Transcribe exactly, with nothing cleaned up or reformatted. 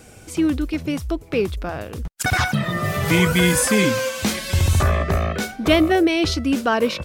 BBC Urdu के Facebook page पर। BBC Denver में शदीद बारिश